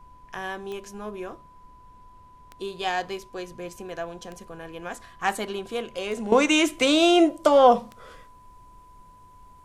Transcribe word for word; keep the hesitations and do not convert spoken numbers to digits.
a mi exnovio y ya después ver si me daba un chance con alguien más, a serle infiel. Es muy distinto.